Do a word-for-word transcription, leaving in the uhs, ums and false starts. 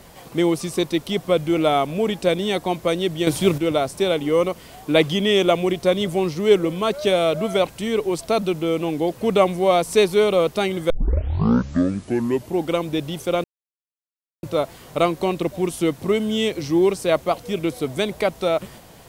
mais aussi cette équipe de la Mauritanie, accompagnée bien sûr de la Sierra Leone. La Guinée et la Mauritanie vont jouer le match d'ouverture au stade de Nongo. Coup d'envoi à seize heures temps universel. Donc le programme des différentes rencontres pour ce premier jour, c'est à partir de ce vingt-quatre